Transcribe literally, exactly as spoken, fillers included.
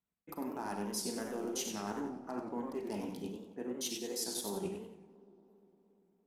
compare insieme ad Orochimaru al Ponte Tenchi per uccidere Sasori.